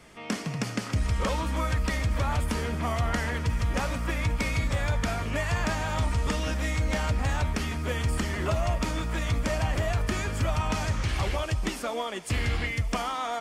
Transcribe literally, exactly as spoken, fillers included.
I wanted peace, I wanted to be fine.